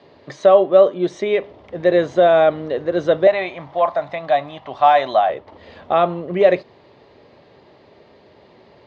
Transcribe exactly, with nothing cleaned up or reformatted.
So, well, you see, there is um, there is a very important thing I need to highlight. Um, we are